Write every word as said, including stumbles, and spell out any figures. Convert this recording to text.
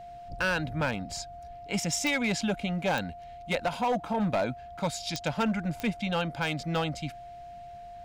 and mounts. It's a serious looking gun, yet the whole combo costs just one hundred and fifty-nine pounds ninety.